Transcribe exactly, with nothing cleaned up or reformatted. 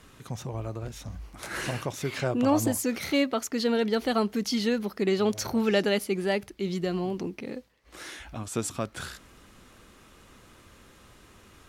Et quand ça aura l'adresse, c'est encore secret apparemment. Non, c'est secret parce que j'aimerais bien faire un petit jeu pour que les gens ouais. trouvent l'adresse exacte, évidemment. Donc, euh... Alors ça sera très...